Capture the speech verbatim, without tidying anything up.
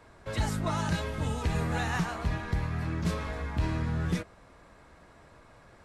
Just wanna fool around.